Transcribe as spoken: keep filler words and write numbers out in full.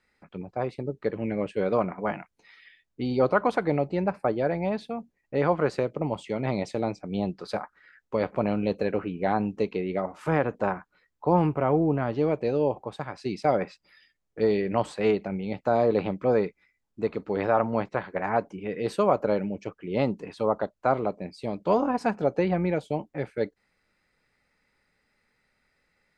Tú me estás diciendo que eres un negocio de donas. Bueno, y otra cosa que no tienda a fallar en eso es ofrecer promociones en ese lanzamiento. O sea, puedes poner un letrero gigante que diga oferta, compra una, llévate dos, cosas así, ¿sabes? Eh, no sé, también está el ejemplo de, de que puedes dar muestras gratis. E- Eso va a traer muchos clientes, eso va a captar la atención. Todas esas estrategias, mira, son efectivas.